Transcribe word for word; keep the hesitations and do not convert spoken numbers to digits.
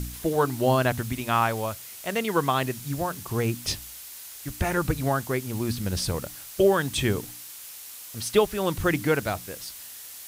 four and one after beating Iowa. And then you're reminded you weren't great. You're better, but you weren't great, and you lose to Minnesota. Four and two. I'm still feeling pretty good about this.